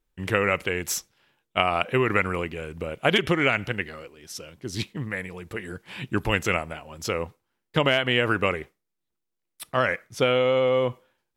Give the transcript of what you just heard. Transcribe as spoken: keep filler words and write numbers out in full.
and code updates, uh, it would have been really good. But I did put it on Pindigo at least, so because you manually put your your points in on that one. So come at me, everybody. All right, so